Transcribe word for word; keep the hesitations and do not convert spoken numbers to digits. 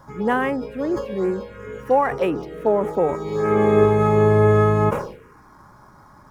nine three three, four eight four four.